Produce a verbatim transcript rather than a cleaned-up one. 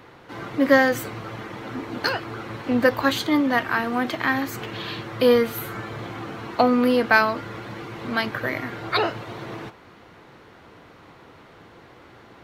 because the question that I want to ask is only about my career.